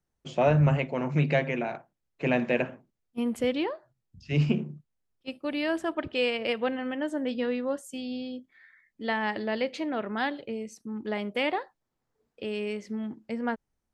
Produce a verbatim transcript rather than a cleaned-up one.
usada es más económica que la, que la entera. ¿En serio? Sí, Qué curioso, porque, eh, bueno, al menos donde yo vivo, sí, la, la leche normal es m- la entera, es, m- es más.